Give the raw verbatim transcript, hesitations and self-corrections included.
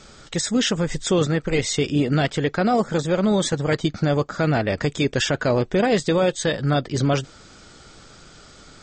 Слышав в официозной прессе и на телеканалах развернулась отвратительная вакханалия. Какие-то шакалы-пера издеваются над изможденными